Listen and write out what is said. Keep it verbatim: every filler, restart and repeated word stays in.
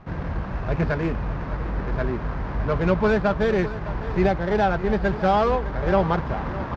Hay que salir, hay que salir. Lo que no puedes hacer es, si la carrera la tienes el sábado, carrera o marcha.